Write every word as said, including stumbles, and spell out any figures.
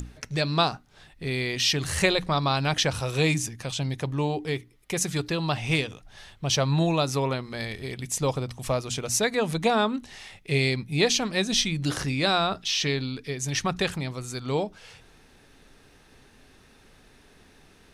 הקדמה של חלק מהמענק שאחרי זה, כך שהם יקבלו כסף יותר מהר, מה שאמור לעזור להם לצלוח את התקופה הזו של הסגר, וגם יש שם איזושהי דחייה של, זה נשמע טכני אבל זה לא,